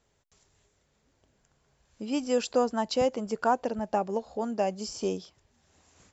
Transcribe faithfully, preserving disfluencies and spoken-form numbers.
видео что означает индикатор на табло honda odyssey